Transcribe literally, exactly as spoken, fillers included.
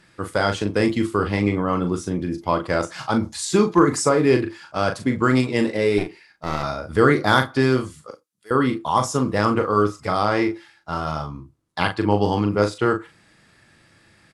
for fashion. Thank you for hanging around and listening to these podcasts. I'm super excited uh, to be bringing in a uh, very active, very awesome, down-to-earth guy, um, active mobile home investor.